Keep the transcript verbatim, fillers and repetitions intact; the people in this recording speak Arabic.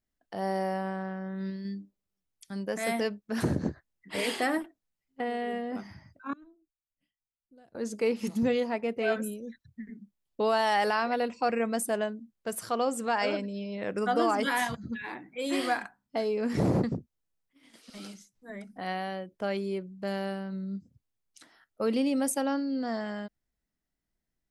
أم... هندسة ها، طب. ثلاثة. أه... لا مش جاي في دماغي حاجة خمسة. تاني. والعمل الحر مثلا، بس خلاص بقى خلاص. يعني خلاص ضاعت. بقى. ايه بقى. ايوه. ماشي طيب. أه... طيب، أم... قوليلي مثلا،